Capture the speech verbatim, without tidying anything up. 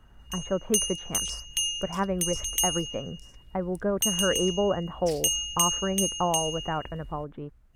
I shall take the chance, but having risked everything, I will go to her able and whole, offering it all without an apology.